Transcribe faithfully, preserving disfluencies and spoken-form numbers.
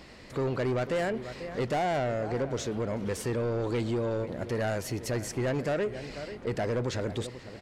egunkari batean, eta gero, pues, bueno, bezero gehiago atera zitzaizkidan eta hori, eta gero, pues, agertuz.